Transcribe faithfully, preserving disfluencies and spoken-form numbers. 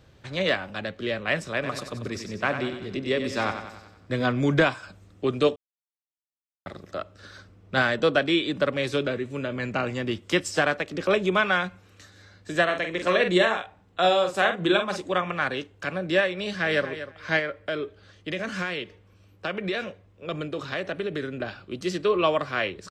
hanya ya nggak ada pilihan lain selain masuk ke BRIS ini tadi. Jadi dia bisa dengan mudah untuk. Nah itu tadi intermezzo dari fundamentalnya dikit. Secara teknikalnya gimana? Secara teknikalnya dia uh, saya bilang masih kurang menarik karena dia ini higher, higher uh, ini kan high, tapi dia ngebentuk high tapi lebih rendah, which is itu lower high.